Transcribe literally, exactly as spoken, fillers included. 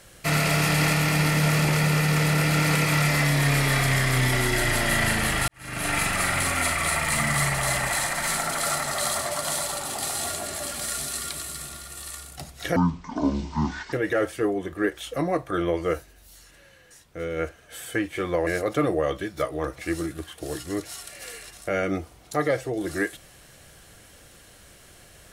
Going to go through all the grits. I might put another uh, feature line here. I don't know why I did that one actually, but it looks quite good. Um, I'll go through all the grits.